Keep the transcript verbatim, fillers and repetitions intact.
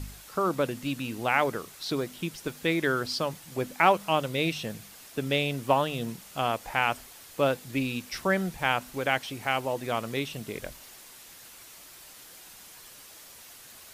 curb but a dB louder, so it keeps the fader some without automation, the main volume uh, path, but the trim path would actually have all the automation data.